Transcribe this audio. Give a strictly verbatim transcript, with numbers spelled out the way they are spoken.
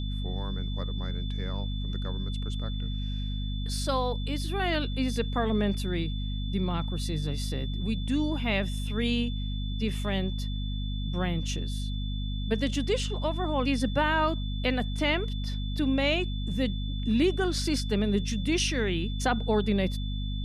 reform and what it might entail from the government's perspective? So Israel is a parliamentary democracy, as I said. We do have three different branches. But the judicial overhaul is about an attempt to make the legal system and the judiciary subordinate